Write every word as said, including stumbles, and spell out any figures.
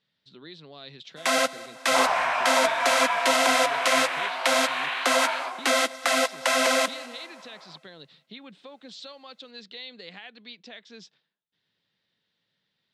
The reason why his track record against he had hated Texas, apparently. He would focus so much on this game, they had to beat Texas.